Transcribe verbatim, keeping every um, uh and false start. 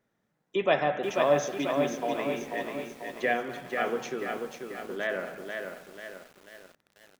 If I had the if choice between honey and jam, I would choose the latter.